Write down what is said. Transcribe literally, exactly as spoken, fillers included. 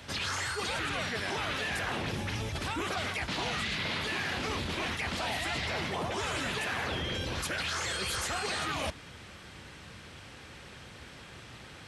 Get